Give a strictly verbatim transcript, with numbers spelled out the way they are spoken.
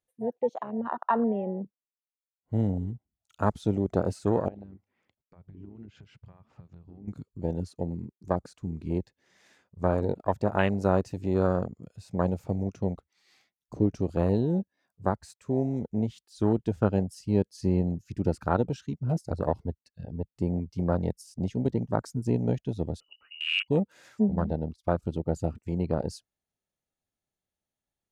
wirklich einmal auch annehmen. Mhm. Absolut, da ist so eine babylonische Sprachverwirrung, wenn es um Wachstum geht, weil auf der einen Seite wir, ist meine Vermutung, kulturell Wachstum nicht so differenziert sehen, wie du das gerade beschrieben hast, also auch mit, äh, mit Dingen, die man jetzt nicht unbedingt wachsen sehen möchte, sowas, wo man Mhm. dann im Zweifel sogar sagt, weniger ist